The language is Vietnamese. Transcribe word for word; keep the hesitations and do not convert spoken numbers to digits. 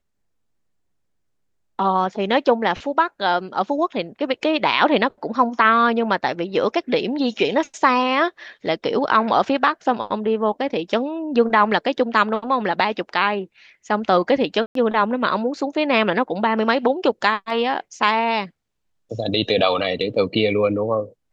Ờ thì nói chung là Phú Bắc, ờ, ở Phú Quốc thì cái cái đảo thì nó cũng không to, nhưng mà tại vì giữa các điểm di chuyển nó xa á, là kiểu ông ở phía Bắc xong ông đi vô cái thị trấn Dương Đông là cái trung tâm đúng không, là ba chục cây, xong từ cái thị trấn Dương Đông đó mà ông muốn xuống phía Nam là nó cũng ba mươi mấy bốn chục cây á, xa. Phải đi từ đầu này tới đầu kia luôn đúng không?